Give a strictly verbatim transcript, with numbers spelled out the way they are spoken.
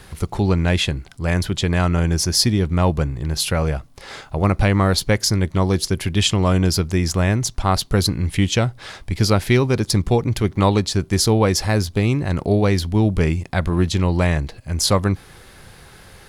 of the Kulin Nation, lands which are now known as the City of Melbourne in Australia. I want to pay my respects and acknowledge the traditional owners of these lands, past, present and future, because I feel that it's important to acknowledge that this always has been and always will be Aboriginal land and sovereign.